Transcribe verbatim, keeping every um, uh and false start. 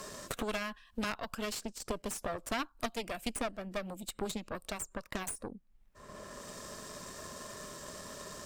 która ma określić typy stolca. O tej grafice będę mówić później podczas podcastu.